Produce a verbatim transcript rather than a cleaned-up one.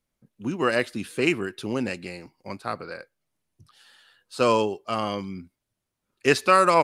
we were actually favored to win that game on top of that. So um, it started off